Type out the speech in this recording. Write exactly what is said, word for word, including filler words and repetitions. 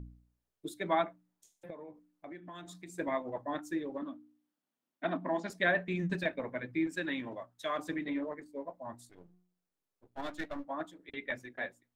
उसके बाद करो, अभी पांच किससे भाग होगा, पांच से ही होगा ना, है ना। प्रोसेस क्या है, तीन से चेक करो पहले, तीन से नहीं होगा, चार से भी नहीं होगा, किससे होगा, पांच से होगा। तो पांच एक हम पांच, एक ऐसे का ऐसे,